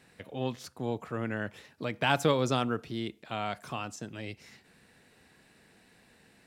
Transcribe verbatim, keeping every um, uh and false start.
like old school crooner. Like that's what was on repeat uh, constantly.